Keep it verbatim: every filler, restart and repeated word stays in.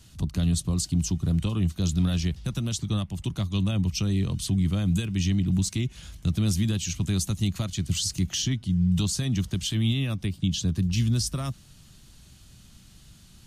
w spotkaniu z polskim Cukrem Toruń. W każdym razie ja ten mecz tylko na powtórkach oglądałem, bo wczoraj obsługiwałem derby ziemi lubuskiej, natomiast widać już po tej ostatniej kwarcie te wszystkie krzyki do sędziów, te przemienienia techniczne, te dziwne straty.